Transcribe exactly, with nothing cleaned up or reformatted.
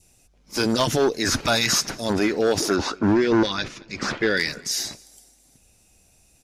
The novel is based on the author's real-life experience.